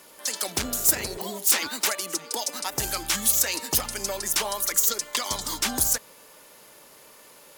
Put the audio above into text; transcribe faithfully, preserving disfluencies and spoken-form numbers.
Think I'm Wu-Tang, Wu-Tang, ready to ball. I think I'm Usain, dropping all these bombs like Saddam Hussein.